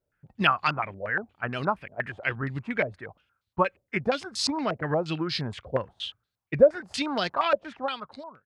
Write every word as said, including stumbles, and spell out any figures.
Now, I'm not a lawyer. I know nothing. I just I read what you guys do. But it doesn't seem like a resolution is close. It doesn't seem like, oh, it's just around the corner.